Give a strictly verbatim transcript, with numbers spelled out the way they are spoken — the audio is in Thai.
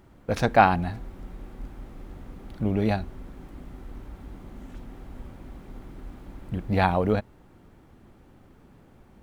รัชกาลนะรู้หรือยังหยุดยาวด้วย